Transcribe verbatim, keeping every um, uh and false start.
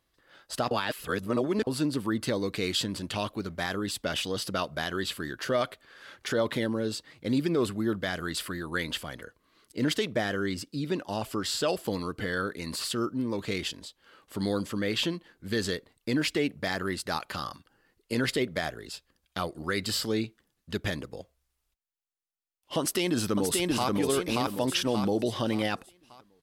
Stop by thousands of retail locations and talk with a battery specialist about batteries for your truck, trail cameras, and even those weird batteries for your rangefinder. Interstate Batteries even offers cell phone repair in certain locations. For more information, visit interstate batteries dot com. Interstate Batteries, outrageously dependable. HuntStand is the most popular and functional mobile hunting app.